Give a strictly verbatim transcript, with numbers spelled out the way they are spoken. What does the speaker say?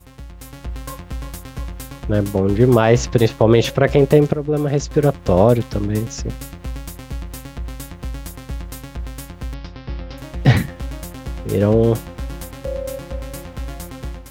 É bom demais, principalmente para quem tem problema respiratório também, sim. Viram